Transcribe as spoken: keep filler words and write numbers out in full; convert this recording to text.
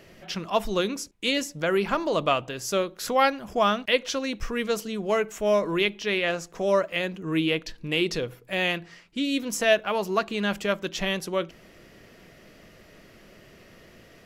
of Lynx is very humble about this. So Xuan Huang actually previously worked for React.js Core and React Native, and he even said, I was lucky enough to have the chance to work